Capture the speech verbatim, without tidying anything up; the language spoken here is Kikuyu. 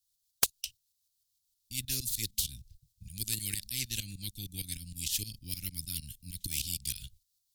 Idul Fitr nĩ mũthenya ũrĩa Aithĩramu makũngũagĩra mũico wa Ramadhan na kwĩhinga.